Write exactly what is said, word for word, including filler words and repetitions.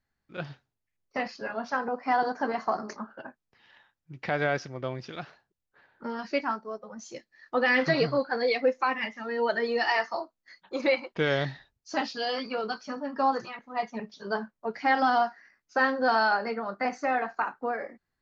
确实，我上周开了个特别好的盲盒。你开出来什么东西了？嗯，非常多东西，我感觉这以后可能也会发展成为我的一个爱好，因为对，确实有的评分高的店铺还挺值的。我开了三个那种带馅儿的法棍儿，